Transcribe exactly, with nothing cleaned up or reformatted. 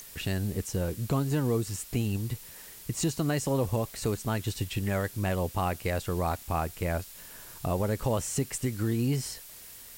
version. It's a Guns N' Roses themed. It's just a nice little hook, so it's not just a generic metal podcast or rock podcast. Uh, what I call a six degrees.